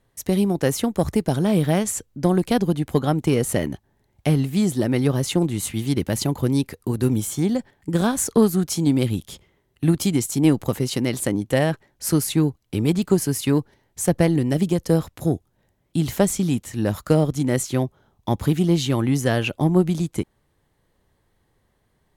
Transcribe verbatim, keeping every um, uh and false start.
Expérimentation portée par l'A R S dans le cadre du programme T S N. Elle vise l'amélioration du suivi des patients chroniques au domicile grâce aux outils numériques. L'outil destiné aux professionnels sanitaires, sociaux et médico-sociaux s'appelle le Navigateur Pro. Il facilite leur coordination en privilégiant l'usage en mobilité.